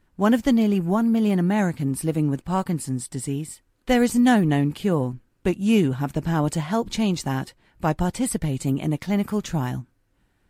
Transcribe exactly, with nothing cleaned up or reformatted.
one of the nearly one million Americans living with Parkinson's disease. There is no known cure, but you have the power to help change that by participating in a clinical trial.